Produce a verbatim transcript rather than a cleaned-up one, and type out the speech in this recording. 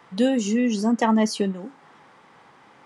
deux juges internationaux.